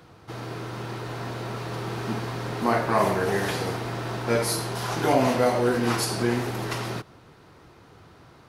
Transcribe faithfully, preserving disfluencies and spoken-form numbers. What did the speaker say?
micrometer here, so that's going about where it needs to be.